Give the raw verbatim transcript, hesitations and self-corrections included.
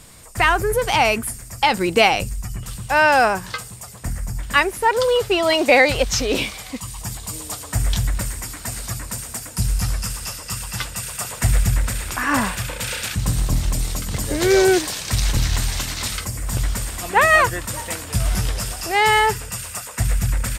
Thousands of eggs every day. Ugh. I'm suddenly feeling very itchy. ah. Mm. Ah. Nah.